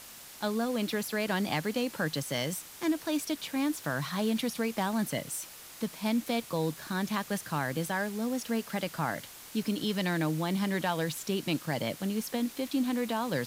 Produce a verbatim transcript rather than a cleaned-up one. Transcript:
a low interest rate on everyday purchases, and a place to transfer high interest rate balances. The PenFed Gold contactless card is our lowest rate credit card. You can even earn a one hundred dollars statement credit when you spend fifteen hundred dollars